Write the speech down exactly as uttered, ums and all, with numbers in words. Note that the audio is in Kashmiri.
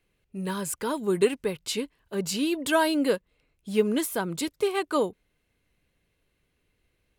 نازکا وُڈٕر پیٹھ چھ عجیب ڈرائنگہٕ یم نہٕ سمجھتھ تہ ہیکو۔